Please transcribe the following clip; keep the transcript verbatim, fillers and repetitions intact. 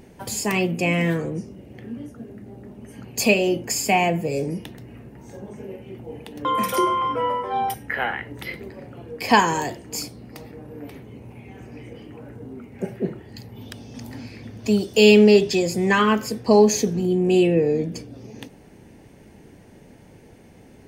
Upside down. Take seven. Cut. Cut. The image is not supposed to be mirrored.